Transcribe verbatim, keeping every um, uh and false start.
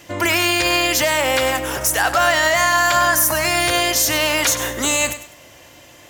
Ближе, с тобой я слышишь, никто